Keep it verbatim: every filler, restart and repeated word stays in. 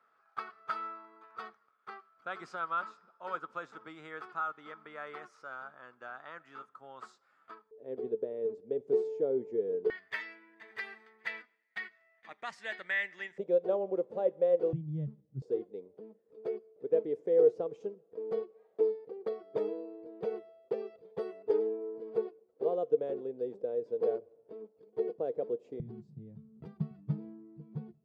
Thank you so much. Always a pleasure to be here as part of the M B A S, uh, and uh, Andrew's, of course, Andrew the band's Memphis Sojourn. I busted out the mandolin. Thinking that no one would have played mandolin yet this evening. Would that be a fair assumption? Well, I love the mandolin these days, and uh, we'll play a couple of tunes here.